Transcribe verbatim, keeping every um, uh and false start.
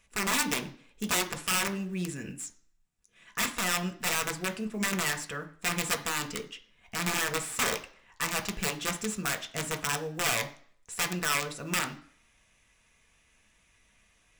For landing, he gave the following reasons. I found that I was working for my master for his advantage, and when I was sick, I had to pay just as much as if I were well, seven dollars a month.